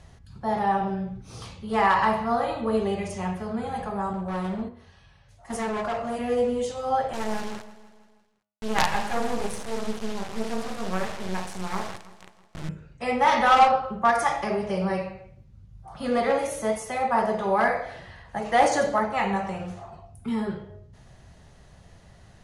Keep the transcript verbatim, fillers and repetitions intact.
But um, yeah, I'm rolling way later today. I'm filming like around one because I woke up later than usual. And yeah, I'm filming basically when he came home. He comes home from work and knocks him out. And that dog barks at everything. Like, he literally sits there by the door like this, just barking at nothing. And